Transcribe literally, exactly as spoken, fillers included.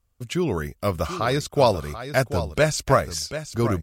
Jewelry of the highest quality at the best price. Go to